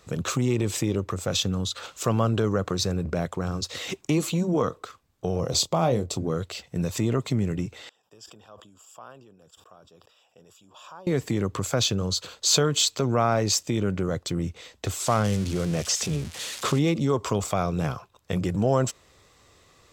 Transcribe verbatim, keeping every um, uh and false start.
and creative theater professionals from underrepresented backgrounds. If you work or aspire to work in the theater community, this can help you find your next project. And if you hire theater professionals, search the Rise Theater Directory to find your next team. Create your profile now and get more information.